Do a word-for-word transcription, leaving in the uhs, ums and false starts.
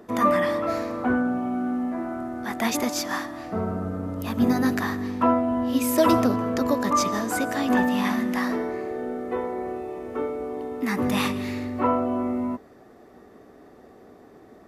だなら私たちは闇の中ひっそりとどこか違う世界で出会うんだなんて